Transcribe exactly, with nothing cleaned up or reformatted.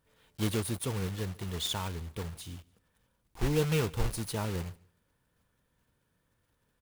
也就是众人认定的杀人动机。仆人没有通知家人，